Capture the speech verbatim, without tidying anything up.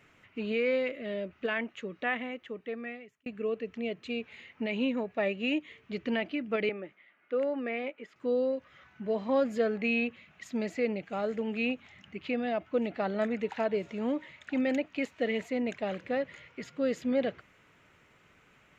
ये प्लांट छोटा है, छोटे में इसकी ग्रोथ इतनी अच्छी नहीं हो पाएगी जितना कि बड़े में। तो मैं इसको बहुत जल्दी इसमें से निकाल दूंगी। देखिए मैं आपको निकालना भी दिखा देती हूँ कि मैंने किस तरह से निकाल कर इसको इसमें रख